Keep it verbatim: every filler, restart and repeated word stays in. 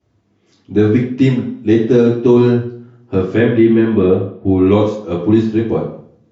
The victim later told her family member, who lodged a police report.